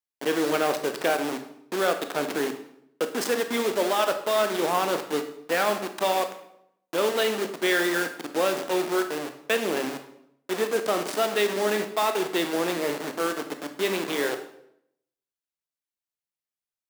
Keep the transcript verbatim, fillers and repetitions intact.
and everyone else that's gotten them throughout the country. But this interview was a lot of fun. Johannes was down to talk, no language barrier. He was over in Finland. We did this on Sunday morning, Father's Day morning, as you heard at the beginning here.